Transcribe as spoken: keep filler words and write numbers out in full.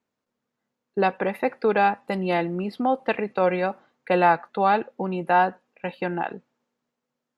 La prefectura tenía el mismo territorio que la actual unidad regional.